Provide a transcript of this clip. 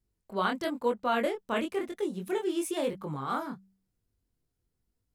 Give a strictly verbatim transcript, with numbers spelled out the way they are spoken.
Quantum கோட்பாடு படிக்கிறதுக்கு இவ்வளவு ஈஸியா இருக்குமா?